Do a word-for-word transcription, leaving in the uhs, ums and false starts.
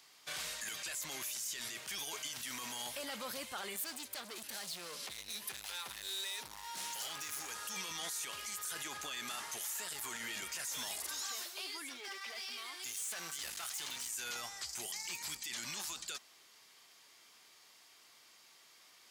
Le classement officiel des plus gros hits du moment, élaboré par les auditeurs de Hit Radio. Rendez-vous à tout moment sur hitradio point m a pour faire évoluer le classement. Faire évoluer le classement. Et samedi à partir de dix heures pour écouter le nouveau top